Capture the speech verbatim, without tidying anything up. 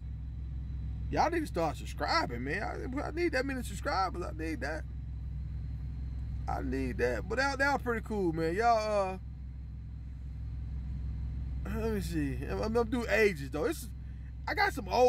Y'all need to start subscribing, man. I, I need that many subscribers. I need that. I need that. But that, that was pretty cool, man. Y'all, uh, let me see. I'm, I'm doing ages, though. It's, I got some old